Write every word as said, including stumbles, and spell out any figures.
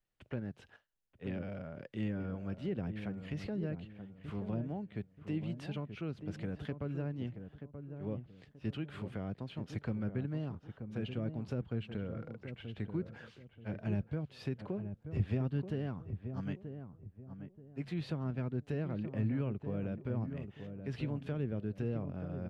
toute planète. Et, euh, et euh, on m'a dit, elle aurait pu faire une crise cardiaque. Il faut vraiment que tu évites ce genre de choses parce qu'elle a très peur des araignées. Tu vois, c'est des trucs, il faut faire attention. C'est comme ma belle-mère. Ça, je te raconte ça après, je te, je, je t'écoute. Euh, elle a peur, tu sais de quoi? Des vers de terre. Non, mais, dès que tu lui sors un ver de terre, elle, elle hurle, quoi. Elle a peur. Mais qu'est-ce qu'ils vont te faire, les vers de terre? euh,